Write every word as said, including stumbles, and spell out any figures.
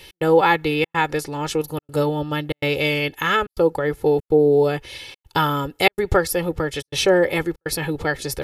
no idea how this launch was going to go on Monday. And I'm so grateful for um, every person who purchased the shirt, every person who purchased the